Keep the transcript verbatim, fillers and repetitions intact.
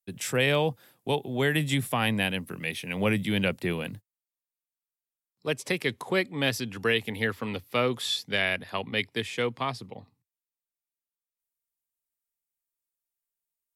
the trail. What, where did you find that information, and what did you end up doing? Let's take a quick message break and hear from the folks that help make this show possible.